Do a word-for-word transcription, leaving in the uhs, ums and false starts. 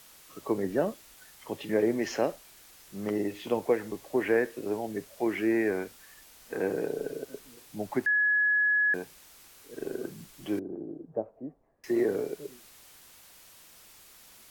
comédien. Je continue à aimer ça, mais ce dans quoi je me projette, vraiment mes projets, euh, euh, mon quotidien euh, de d'artiste, c'est euh,